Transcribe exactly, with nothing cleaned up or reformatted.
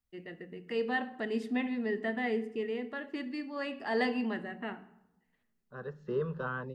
ये करते थे, कई बार पनिशमेंट भी मिलता था इसके लिए, पर फिर भी वो एक अलग ही मजा था। अरे सेम कहानी